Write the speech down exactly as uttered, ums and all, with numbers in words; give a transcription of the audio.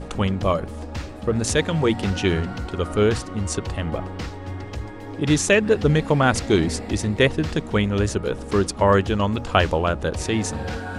between both, from the second week in June to the first in September. It is said that the Michaelmas goose is indebted to Queen Elizabeth for its origin on the table at that season.